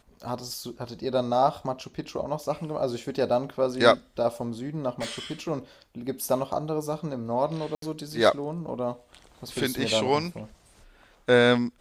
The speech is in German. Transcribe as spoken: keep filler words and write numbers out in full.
hattest, du- hattet ihr dann nach Machu Picchu auch noch Sachen gemacht? Also ich würde ja dann Ja, quasi da vom Süden nach Machu Picchu und gibt es dann noch andere Sachen im Norden oder so, die sich ja, lohnen? Oder was würdest finde du mir ich da noch schon. empfehlen? Ähm,